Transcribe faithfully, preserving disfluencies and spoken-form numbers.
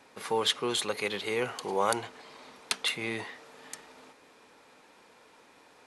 The four screws located here, one, two,